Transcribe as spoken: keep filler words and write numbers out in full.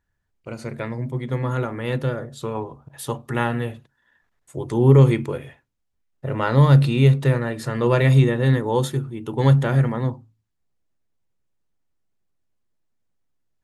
para acercarnos un poquito más a la meta, esos, esos planes futuros y pues, hermano, aquí este, analizando varias ideas de negocios. ¿Y tú cómo estás, hermano?